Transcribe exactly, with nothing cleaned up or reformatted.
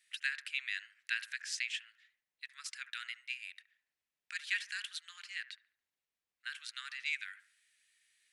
That came in, that vexation, it must have done indeed. But yet that was not it. That was not it either.